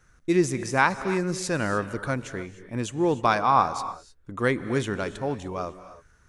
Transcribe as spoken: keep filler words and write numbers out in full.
It is exactly in the center of the country and is ruled by Oz, the great wizard I told you of.